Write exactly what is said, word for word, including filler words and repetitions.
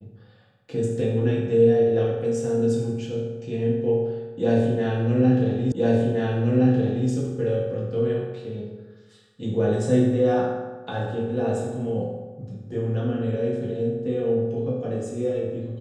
que tengo una idea y la voy pensando hace mucho tiempo y al final no la realizo, y al final no la realizo, pero de pronto veo que igual esa idea alguien la hace como de de una manera diferente o un poco parecida y digo